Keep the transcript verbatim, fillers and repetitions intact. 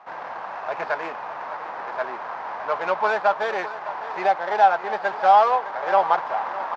Hay que salir, hay que salir. Lo que no puedes hacer es, si la carrera la tienes el sábado, carrera o marcha.